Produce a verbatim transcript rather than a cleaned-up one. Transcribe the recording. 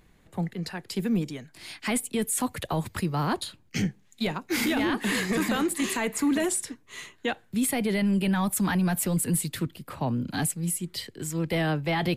Interaktive Medien. Heißt, ihr zockt auch privat? Ja, ja. ja. Sofern es die Zeit zulässt. Ja. Wie seid ihr denn genau zum Animationsinstitut gekommen? Also wie sieht so der Werdegang